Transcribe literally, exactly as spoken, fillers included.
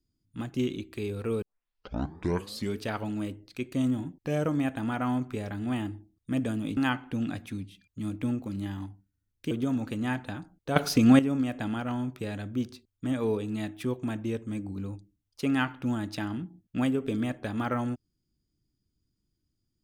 ma tye i keyo road. Taxi ocako ngwec ki kenyo tero mita maromo pyera angwen me donyo i ngak tung acuc nyo tung kunyango. Ki Jomo Kenyatta, taxi ngweco mita maromo pyera abic me o i nget cuk madit me Gulu. Ci ngak tung acam ngweco pi mita maromo